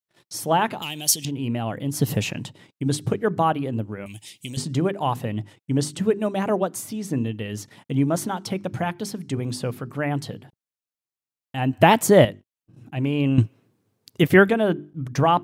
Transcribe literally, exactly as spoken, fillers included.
Slack, iMessage, and email are insufficient. You must put your body in the room. You must do it often. You must do it no matter what season it is, and you must not take the practice of doing so for granted. And that's it. I mean, if you're going to drop